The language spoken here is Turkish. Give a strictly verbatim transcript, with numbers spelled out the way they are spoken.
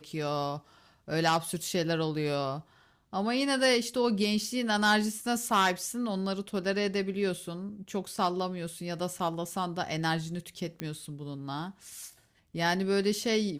gerekiyor. Öyle absürt şeyler oluyor. Ama yine de işte o gençliğin enerjisine sahipsin. Onları tolere edebiliyorsun. Çok sallamıyorsun ya da sallasan da enerjini tüketmiyorsun bununla. Yani böyle şey